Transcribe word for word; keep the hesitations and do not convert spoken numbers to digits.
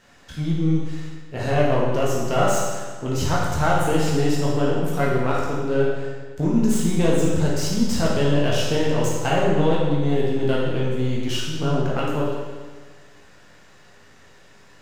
geschrieben, äh, warum das und das. Und ich habe tatsächlich nochmal eine Umfrage gemacht und eine Bundesliga-Sympathietabelle erstellt aus allen Leuten, die mir, die mir dann irgendwie geschrieben haben und geantwortet